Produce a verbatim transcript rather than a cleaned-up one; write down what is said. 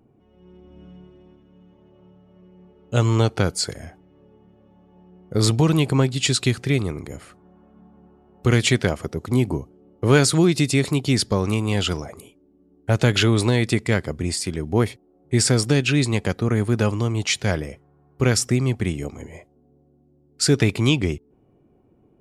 Аннотация. Сборник магических тренингов. Прочитав эту книгу, вы освоите техники исполнения желаний, а также узнаете, как обрести любовь и создать жизнь, о которой вы давно мечтали, простыми приемами. С этой книгой